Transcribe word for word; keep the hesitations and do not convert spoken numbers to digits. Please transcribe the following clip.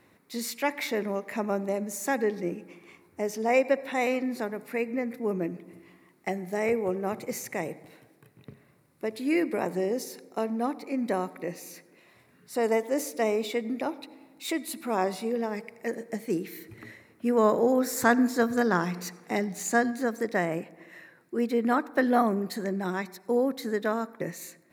Destruction will come on them suddenly, as labour pains on a pregnant woman, and they will not escape. But you, brothers, are not in darkness, so that this day should not should surprise you like a, a thief. You are all sons of the light and sons of the day. We do not belong to the night or to the darkness.